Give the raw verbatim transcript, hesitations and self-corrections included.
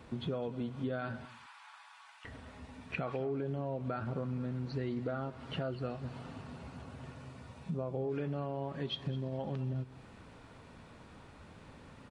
جاویه که قولنا بحر من زیبق کذا و قولنا اجتماع